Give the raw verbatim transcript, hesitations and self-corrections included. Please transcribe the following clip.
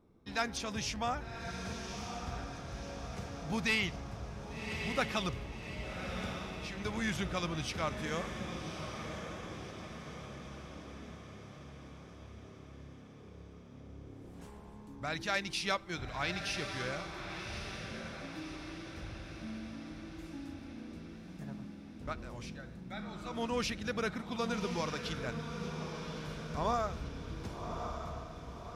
Çalışma bu değil. Bu da kalıp. Şimdi bu yüzün kalıbını çıkartıyor. Belki aynı kişi yapmıyordur. Aynı kişi yapıyor ya. Merhaba. Ben de hoş geldin. Ben olsam onu o şekilde bırakır kullanırdım bu arada kilden. Ama